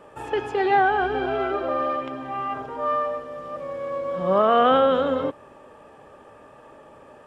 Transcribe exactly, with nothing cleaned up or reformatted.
सचला